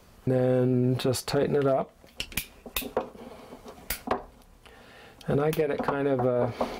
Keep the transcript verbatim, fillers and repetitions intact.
Then just tighten it up. And I get it kind of a